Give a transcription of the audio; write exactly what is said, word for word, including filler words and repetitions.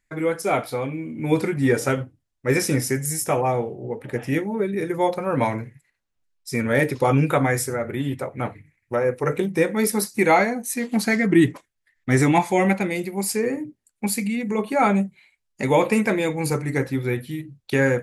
abrir o WhatsApp, só no outro dia, sabe? Mas assim, se você desinstalar o, o aplicativo, ele, ele volta ao normal, né? Assim, não é tipo, ah, nunca mais você vai abrir e tal. Não. Vai por aquele tempo, mas se você tirar, é- você consegue abrir. Mas é uma forma também de você conseguir bloquear, né? É igual tem também alguns aplicativos aí que, que é